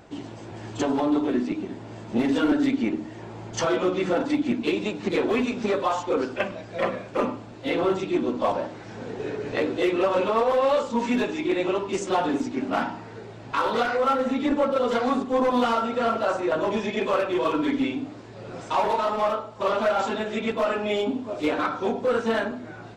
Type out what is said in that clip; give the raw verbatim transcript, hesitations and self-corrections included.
চোখ বন্ধ করে জিকির, নির্জনের জিকির, ছয় লতিফার জিকির, এই দিক থেকে ওই দিক থেকে পাস করবে, এইভাবে জিকির করতে হবে। এইগুলো হলো সুফিদের জিকির, এগুলো ইসলামের জিকির না। আল্লাহ কোরআনে জিকির করতে বলছে উযকুরুল্লাহ যিকরান কাসীরা, নবী জিকির করেননি বলেন দেখি? আবু বকর ওমর খোলাফায়ে রাশিদিন জিকির করেননি? কি হাক খুব করেছেন?